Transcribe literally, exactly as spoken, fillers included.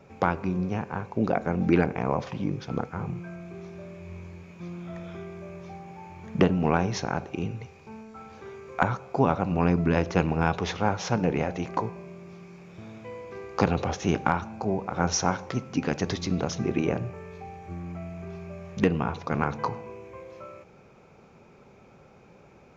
paginya aku gak akan bilang I love you sama kamu. Dan mulai saat ini, aku akan mulai belajar menghapus rasa dari hatiku. Karena pasti aku akan sakit jika jatuh cinta sendirian. Dan maafkan aku.